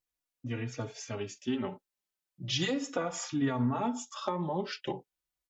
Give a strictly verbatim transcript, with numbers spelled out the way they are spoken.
diris la servistino. Ĝi estas lia majstra moŝto.